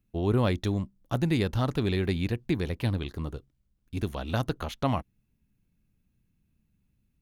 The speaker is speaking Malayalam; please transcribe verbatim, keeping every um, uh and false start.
ഓരോ ഐറ്റവും അതിന്റെ യഥാർത്ഥ വിലയുടെ ഇരട്ടി വിലയ്ക്കാണ് വിൽക്കുന്നത്. ഇത് വല്ലാത്ത കഷ്ടമാണ്.